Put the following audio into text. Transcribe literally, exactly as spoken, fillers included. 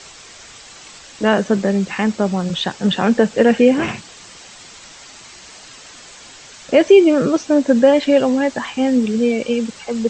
لا صدق الامتحان طبعا، مش ع- مش عملت اسئله فيها. يا سيدي بص، ما تصدقش، هي الامهات احيانا اللي هي ايه بتحب